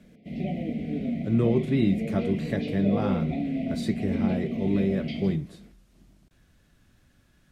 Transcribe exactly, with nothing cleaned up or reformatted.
Y nod fydd cadw llecen lân a sicrhau o leia pwynt.